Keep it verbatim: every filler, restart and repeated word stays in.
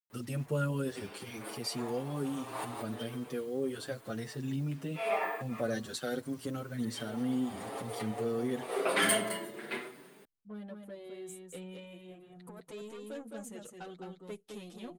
¿Cuánto tiempo debo decir que, que si voy? ¿Con cuánta gente voy? O sea, ¿cuál es el límite como para yo saber con quién organizarme y con quién puedo ir? Bueno, pues, eh, como te dije, pues va a ser algo pequeño,